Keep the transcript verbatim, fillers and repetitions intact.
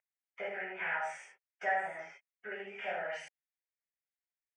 The greenhouse doesn't breed killers.